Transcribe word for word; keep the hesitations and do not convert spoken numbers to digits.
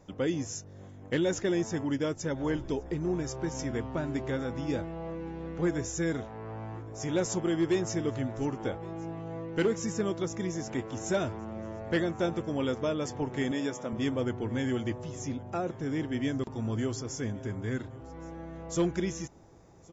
El país en las que la inseguridad se ha vuelto en una especie de pan de cada día. Puede ser, si la sobrevivencia es lo que importa. Pero existen otras crisis que quizá pegan tanto como las balas, porque en ellas también va de por medio el difícil arte de ir viviendo como Dios hace entender. Son crisis